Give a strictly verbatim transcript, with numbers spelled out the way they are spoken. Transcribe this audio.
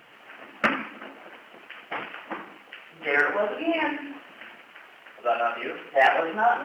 There it was again. Was that not you? That was not